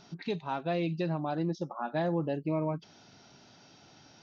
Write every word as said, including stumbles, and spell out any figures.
के भागा, एक जन हमारे में से भागा है, वो डर के मारे वहां